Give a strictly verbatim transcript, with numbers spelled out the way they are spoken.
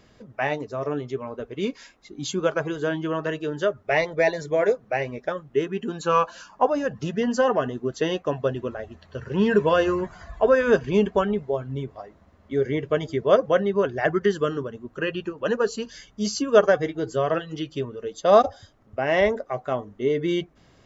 Bank journal entry बनाउँदा फेरि issue गर्दा फेरि जर्नल इन्ट्री बनाउँदाखेरि के हुन्छ ब्याङ्क ब्यालेन्स बढ्यो ब्याङ्क एकाउन्ट डेबिट हुन्छ। अब यो डिबेन्चर भनेको चाहिँ कम्पनीको लागि त ऋण भयो। अब यो ऋण पनि बढ्ने भयो यो ऋण पनि के भयो बढ्ने भयो लायबिलिटिज बन्नु भनेको क्रेडिट हो भनेपछि इस्यु गर्दा फेरिको जर्नल इन्ट्री के हुँदो रहेछ ब्याङ्क अकाउन्ट डेबिट